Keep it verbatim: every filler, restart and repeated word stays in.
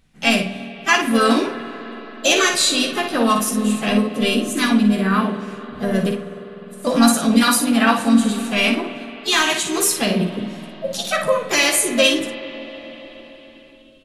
é carvão, hematita, que é o óxido de ferro três, né, o mineral, uh, de, o, nosso, o nosso mineral fonte de ferro, e ar atmosférico. O que, que acontece dentro